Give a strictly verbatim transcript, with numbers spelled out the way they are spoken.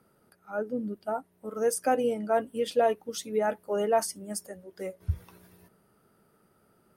Ahaldunduta, ordezkariengan isla ikusi beharko dela sinesten dute.